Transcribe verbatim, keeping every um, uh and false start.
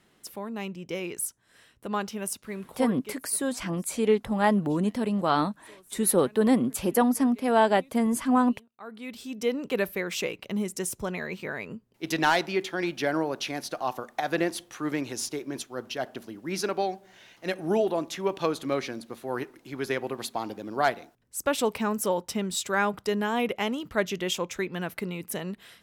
for ninety days. The Montana Supreme Court 등 특수 장치를 통한 모니터링과 주소 또는 재정 상태와 같은 상황 argued he didn't get a fair shake in his disciplinary hearing. It denied the Attorney General a chance to offer evidence proving his statements were objectively reasonable, and it ruled on two opposed motions before he was able to respond to them in writing. Special counsel Tim Strauch denied any prejudicial treatment of Knutson,